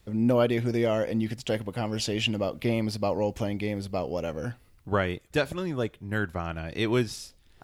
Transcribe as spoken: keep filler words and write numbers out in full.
have no idea who they are, and you could strike up a conversation about games, about role-playing games, about whatever. Right. Definitely like Nerdvana. It was...